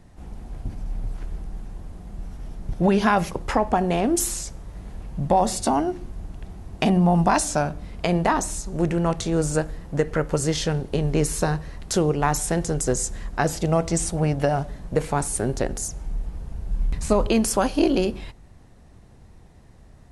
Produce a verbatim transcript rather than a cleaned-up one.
We have proper names, Boston and Mombasa, and thus we do not use uh, the preposition in these uh, two last sentences, as you notice with uh, the first sentence. So in Swahili,